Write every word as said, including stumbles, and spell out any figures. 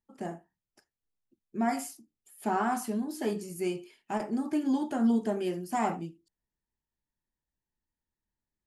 luta mais fácil, eu não sei dizer. Ah, não tem luta, luta mesmo, sabe?